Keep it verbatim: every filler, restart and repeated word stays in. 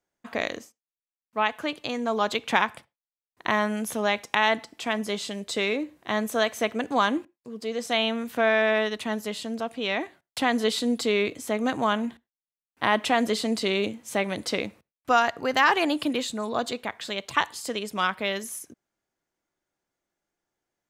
trackers. Right-click in the logic track and select Add Transition To and select Segment one. We'll do the same for the transitions up here. Transition to Segment one, add Transition to Segment two. But without any conditional logic actually attached to these markers,